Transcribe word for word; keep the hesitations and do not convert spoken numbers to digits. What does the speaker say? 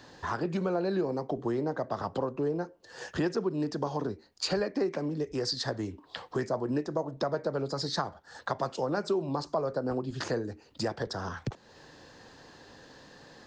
ha re dumelane le yona kopo ena kapa raporoto ena re etse bonnete ba hore tjhelete e tlamehile e ya setjhabeng ho etsa bonnete ba hore ditabatabelo tsa setjhaba kapa tsona tseo mmasepala o tlamehang ho di fihlelle di a phethahala.